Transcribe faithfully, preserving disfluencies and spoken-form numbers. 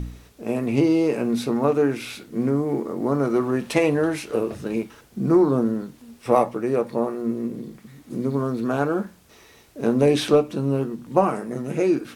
And he and some others knew one of the retainers of the Newland property up on Newland's Manor, and they slept in the barn, in the hay